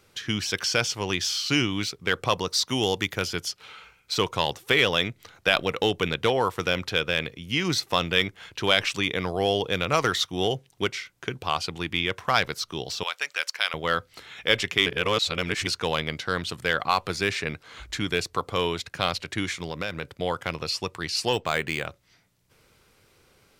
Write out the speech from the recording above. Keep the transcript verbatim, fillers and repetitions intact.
who successfully sues their public school because it's so-called failing, that would open the door for them to then use funding to actually enroll in another school, which could possibly be a private school. So I think that's kind of where Education is going in terms of their opposition to this proposed constitutional amendment, more kind of the slippery slope idea.